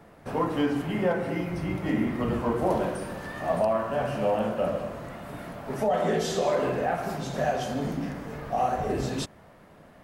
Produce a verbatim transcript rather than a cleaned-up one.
Torches P F G T V for the performance of our national anthem. Before I get started, after this past week, uh, it is